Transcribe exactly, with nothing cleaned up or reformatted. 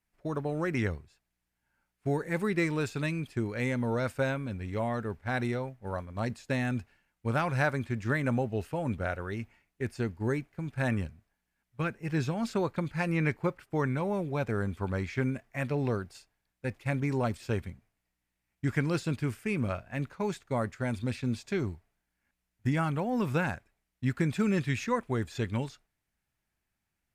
portable radios. For everyday listening to A M or F M in the yard or patio or on the nightstand without having to drain a mobile phone battery, it's a great companion. But it is also a companion equipped for NOAA weather information and alerts that can be life-saving. You can listen to FEMA and Coast Guard transmissions too. Beyond all of that, you can tune into shortwave signals